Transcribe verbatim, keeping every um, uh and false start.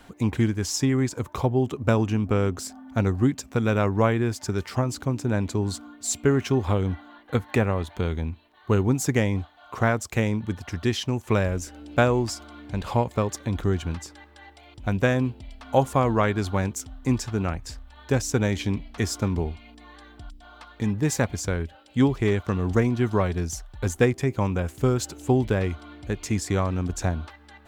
included a series of cobbled Belgian burgs and a route that led our riders to the Transcontinental's spiritual home of Geraardsbergen, where once again crowds came with the traditional flares, bells and heartfelt encouragement. And then off our riders went into the night, destination Istanbul. In this episode, you'll hear from a range of riders as they take on their first full day at T C R number ten.